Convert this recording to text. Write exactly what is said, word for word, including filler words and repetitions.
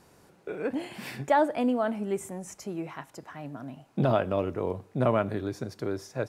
Does anyone who listens to you have to pay money? No, not at all. No one who listens to us has